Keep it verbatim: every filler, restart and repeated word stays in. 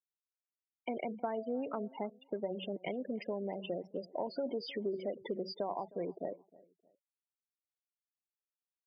An advisory on pest prevention and control measures was also distributed to the store operators.